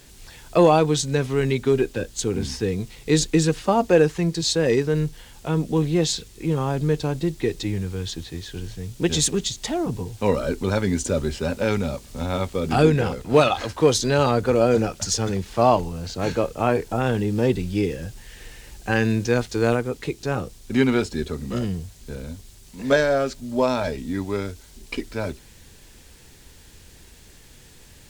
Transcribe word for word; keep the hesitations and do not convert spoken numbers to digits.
oh, I was never any good at that sort of thing, is, is a far better thing to say than, um, well, yes, you know, I admit I did get to university sort of thing, which yeah. is which is terrible. All right, well, having established that, own up. How far did own you go? up? Well, of course, now I've got to own up to something far worse. I got, I, I only made a year, and after that I got kicked out. At university you're talking about? Mm. Yeah. May I ask why you were kicked out?